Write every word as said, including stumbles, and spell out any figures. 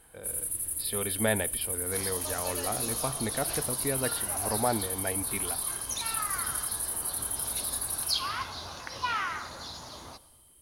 ε, σε ορισμένα επεισόδια, δεν λέω για όλα, αλλά υπάρχουν κάποια τα οποία εντάξει βρωμάνε ναιντήλα.